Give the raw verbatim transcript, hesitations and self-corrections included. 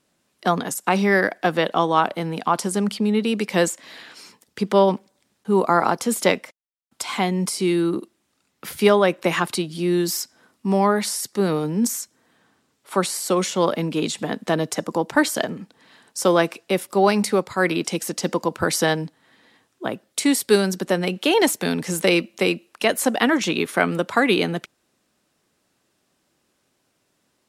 illness. I hear of it a lot in the autism community because people who are autistic tend to feel like they have to use more spoons for social engagement than a typical person. So like if going to a party takes a typical person like two spoons, but then they gain a spoon because they, they get some energy from the party and the